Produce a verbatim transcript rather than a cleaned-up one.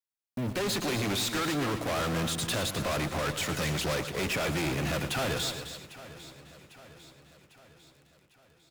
Basically, he was skirting the requirements to test the body parts for things like H I V and hepatitis.